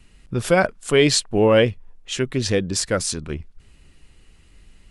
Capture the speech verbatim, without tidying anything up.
The fat-faced boy shook his head disgustedly.